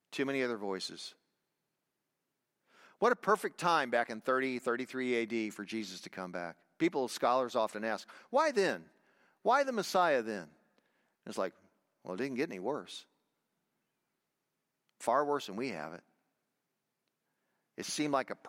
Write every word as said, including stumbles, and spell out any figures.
Too many other voices. What a perfect time back in thirty, thirty-three A D for Jesus to come back. People, scholars often ask, why then? Why the Messiah then? And it's like, well, it didn't get any worse. Far worse than we have it. It seemed like a